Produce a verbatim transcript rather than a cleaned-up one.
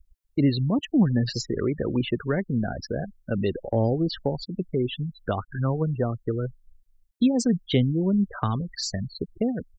It is much more necessary that we should recognize that, amid all his falsifications, doctrinal and jocular, he has a genuine comic sense of character.